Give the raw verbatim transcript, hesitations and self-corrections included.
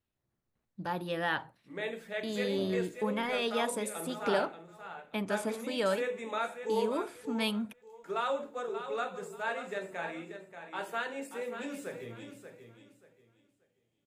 variedad. Manufacturing Y testing una de करताओं ellas के es अनुसार Ciclo. Entonces fui तकनीक से hoy दिमाग y को uff, me encanta. क्लाउड पर उपलब्ध सारी जानकारी आसानी से मिल सकेगी।